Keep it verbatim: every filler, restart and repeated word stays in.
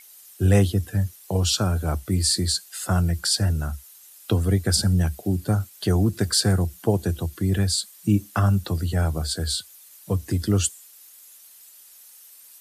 Λέγεται όσα αγαπήσεις θα είναι ξένα. Το βρήκα σε μια κούτα και ούτε ξέρω πότε το πήρες ή αν το διάβασες. Ο τίτλος